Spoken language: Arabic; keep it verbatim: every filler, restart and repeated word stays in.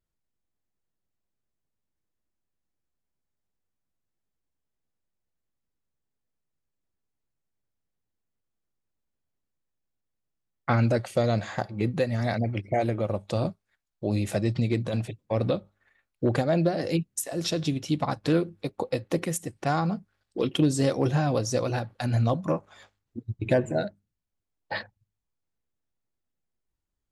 عندك فعلا حق جدا، يعني انا بالفعل جربتها وفادتني جدا في الحوار ده. وكمان بقى ايه، سالت شات جي بي تي، بعت له الك- التكست بتاعنا، وقلت له ازاي اقولها وازاي اقولها بانهي نبره، بكذا.